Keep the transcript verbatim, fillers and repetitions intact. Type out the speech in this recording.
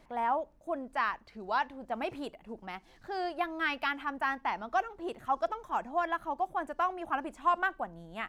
แล้วคุณจะถือว่าคุณจะไม่ผิดถูกไหมคือยังไงการทำจานแตกมันก็ต้องผิดเขาก็ต้องขอโทษแล้วเขาก็ควรจะต้องมีความรับผิดชอบมากกว่านี้